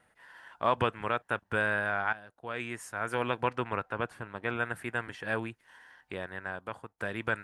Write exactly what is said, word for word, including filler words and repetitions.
اقبض مرتب آه، ع- كويس. عايز اقول لك برضو المرتبات في المجال اللي انا فيه ده مش قوي، يعني انا باخد تقريبا